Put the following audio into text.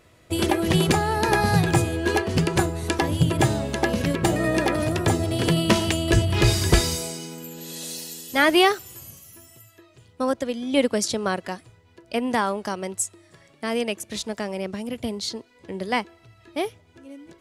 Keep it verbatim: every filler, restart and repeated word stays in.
നാദിയ, മുഖത്ത് വലിയൊരു ക്വസ്റ്റ്യൻ മാർക്കാ. എന്താവും കമൻറ്റ്സ്? നാദിയൻ്റെ എക്സ്പ്രഷനൊക്കെ അങ്ങനെയാണ്, ഭയങ്കര ടെൻഷൻ ഉണ്ടല്ലേ? ഏ